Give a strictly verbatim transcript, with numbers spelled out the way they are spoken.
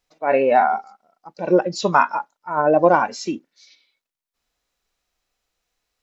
fare a, a parla- insomma, a, a lavorare, sì.